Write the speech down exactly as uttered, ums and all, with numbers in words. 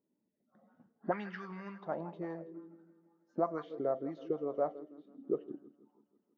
همین‌جور موند تا اینکه سقزش لبریز شد و رفت دکتر.